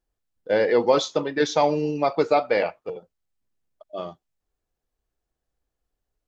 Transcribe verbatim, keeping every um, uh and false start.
É, eu gosto também de deixar uma coisa aberta. Ah,